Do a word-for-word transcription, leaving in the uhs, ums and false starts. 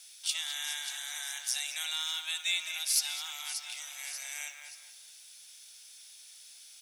کرد زین العابدین را سوار کرد.